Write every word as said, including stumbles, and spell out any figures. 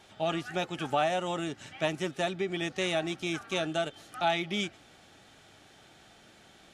और इसमें कुछ वायर और पेंसिल सेल भी मिले थे, यानी कि इसके अंदर आईडी